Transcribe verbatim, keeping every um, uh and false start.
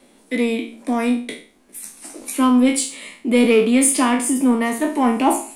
point from which the radius starts is known as the point of